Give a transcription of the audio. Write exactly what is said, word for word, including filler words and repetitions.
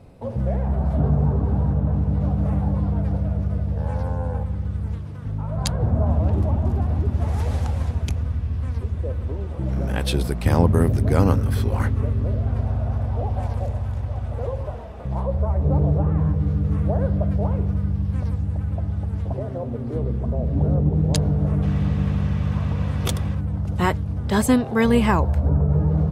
Matches the caliber of the gun on the floor. That doesn't really help.